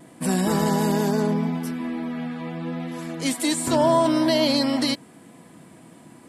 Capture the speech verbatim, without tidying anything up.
Wärmt ist die Sonne in die